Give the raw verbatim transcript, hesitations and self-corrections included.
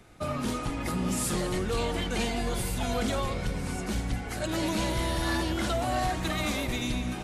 Solo tengo sueños en un mundo gris.